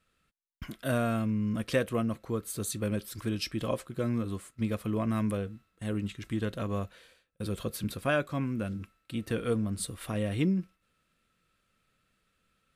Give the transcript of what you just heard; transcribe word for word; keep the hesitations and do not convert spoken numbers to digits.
ähm, erklärt Ron noch kurz, dass sie beim letzten Quidditch-Spiel draufgegangen sind, also mega verloren haben, weil Harry nicht gespielt hat, aber er soll trotzdem zur Feier kommen. Dann geht er irgendwann zur Feier hin.